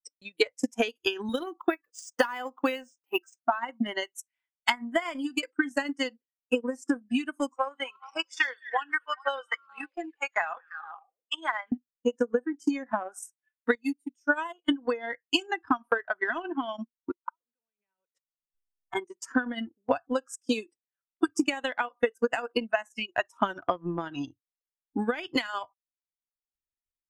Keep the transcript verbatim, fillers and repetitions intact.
You get to take a little quick style quiz, takes five minutes, and then you get presented a list of beautiful clothing, pictures, wonderful clothes that you can pick out and get delivered to your house for you to try and wear in the comfort of your own home and determine what looks cute. Put together outfits without investing a ton of money. Right now,